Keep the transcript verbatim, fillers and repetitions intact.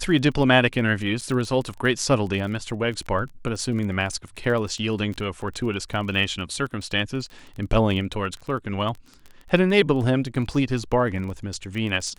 Three diplomatic interviews, the result of great subtlety on Mister Wegg's part, but assuming the mask of careless yielding to a fortuitous combination of circumstances, impelling him towards Clerkenwell, had enabled him to complete his bargain with Mister Venus.